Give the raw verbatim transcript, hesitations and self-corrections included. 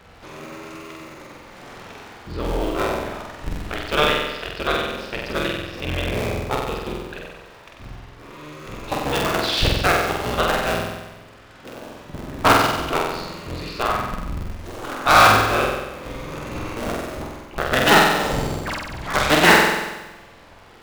So, äh, rechts oder links, rechts oder links, rechts oder links, in den Wandelflug. Hoffen wir mal das Schicksal von unserer Seite. Sieht gut aus, muss ich sagen. Ah, äh. Verschwinde! Verschwinde!